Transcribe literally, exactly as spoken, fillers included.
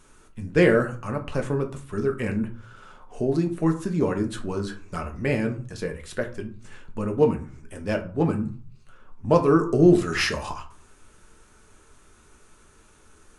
And there, on a platform at the further end, holding forth to the audience was not a man, as I had expected, but a woman, and that woman, Mother Oldershaw.